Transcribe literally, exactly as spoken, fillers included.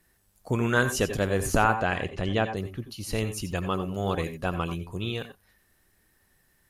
Con un'ansia attraversata e tagliata in tutti i sensi da malumore e da malinconia,